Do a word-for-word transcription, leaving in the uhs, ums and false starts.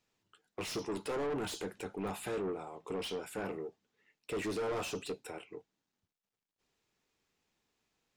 El suportava una espectacular fèrula o crossa de ferro que ajudava a subjectar-lo.